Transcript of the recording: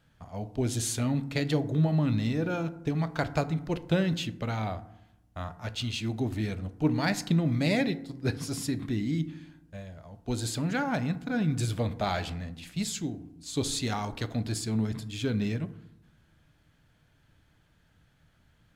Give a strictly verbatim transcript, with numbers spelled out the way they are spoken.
a oposição quer, de alguma maneira, ter uma cartada importante para atingir o governo. Por mais que, no mérito dessa C P I, é, a oposição já entra em desvantagem, né? Difícil social que aconteceu no oito de janeiro